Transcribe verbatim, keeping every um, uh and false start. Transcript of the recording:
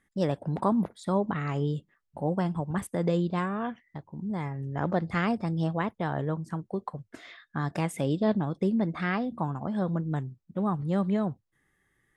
Với lại cũng có một số bài của Quang Hùng Master D đó, là cũng là ở bên Thái ta nghe quá trời luôn. Xong cuối cùng à, ca sĩ đó nổi tiếng bên Thái còn nổi hơn bên mình, đúng không, nhớ không nhớ không?